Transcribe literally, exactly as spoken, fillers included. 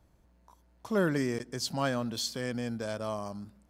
Clearly, it's my understanding that um,